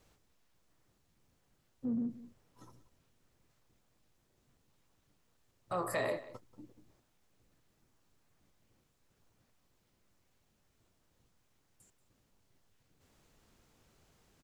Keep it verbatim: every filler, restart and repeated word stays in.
Mhm. Okay.